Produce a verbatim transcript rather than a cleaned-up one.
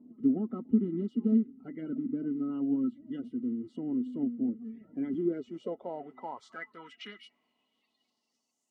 the work I put in yesterday, I got to be better than I was yesterday, and so on and so forth. And as you, as you so-called, we call stack those chips.